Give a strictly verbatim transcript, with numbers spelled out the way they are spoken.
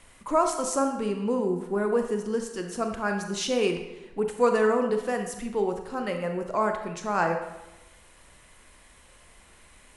Across the sunbeam move, wherewith is listed sometimes the shade, which for their own defence people with cunning and with art contrive.